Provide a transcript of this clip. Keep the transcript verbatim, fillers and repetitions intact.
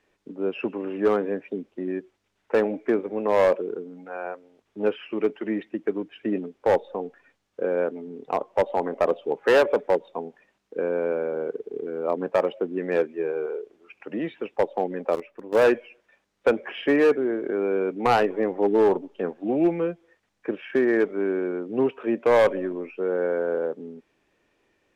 das sub-regiões, enfim, que têm um peso menor na, na estrutura turística do destino, possam, um, possam aumentar a sua oferta, possam uh, aumentar a estadia média dos turistas, possam aumentar os proveitos, portanto, crescer uh, mais em valor do que em volume, crescer uh, nos territórios uh,